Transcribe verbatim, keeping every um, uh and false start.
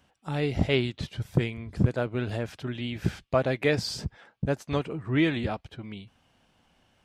I hate to think that I will have to leave, but I guess that's not really up to me.